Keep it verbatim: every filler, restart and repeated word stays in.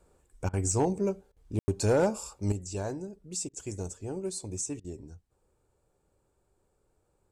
Par exemple, les hauteurs, médianes, bissectrices d'un triangle sont des séviennes.